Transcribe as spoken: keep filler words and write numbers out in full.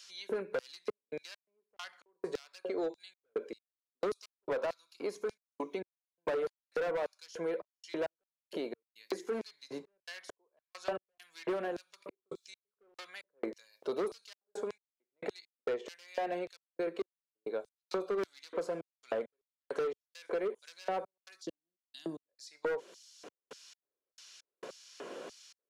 की फिल्म पहली तो इंडिया में साठ करोड़ से ज्यादा की ओपनिंग करती। दोस्तों बता दूं कि इस फिल्म की शूटिंग मुंबई, हैदराबाद, कश्मीर और श्रीलंका की गई है। इस फिल्म के डिजिटल राइट्स को अमेज़न प्राइम वीडियो ने लगभग एक सौ तीस करोड़ में खरीदा है। तो दोस्तों क्या इस फिल्म देखने के लिए इंटरेस्टेड है या नहीं कमेंट करके बताइएगा। दोस्तों अगर वीडियो पसंद है लाइक करें, शेयर करें और अगर आप हमारे चैनल में नए हो तो